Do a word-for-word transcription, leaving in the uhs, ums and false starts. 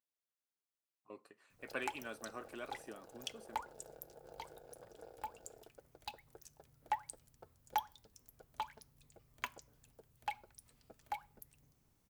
Ok. Eh, pero, ¿y no es mejor que la reciban juntos? En-